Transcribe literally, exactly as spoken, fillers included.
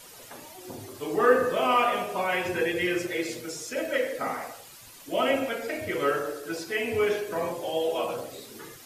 The word the implies that it is a specific kind, one in particular distinguished from all others.